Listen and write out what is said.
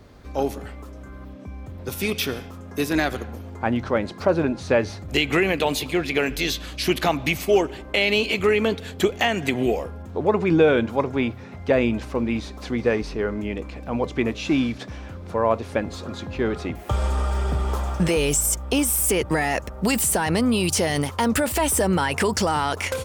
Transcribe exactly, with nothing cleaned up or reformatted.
over. The future is inevitable. And Ukraine's president says the agreement on security guarantees should come before any agreement to end the war. But what have we learned? What have we gained from these three days here in Munich? And what's been achieved for our defence and security? This is SITREP with Simon Newton and Professor Michael Clark.